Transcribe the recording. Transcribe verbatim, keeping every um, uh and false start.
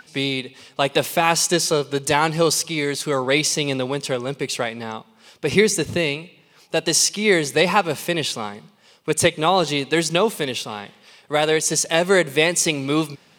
Speed, like the fastest of the downhill skiers who are racing in the Winter Olympics right now. But here's the thing, that the skiers, they have a finish line. With technology, there's no finish line. Rather, it's this ever-advancing movement.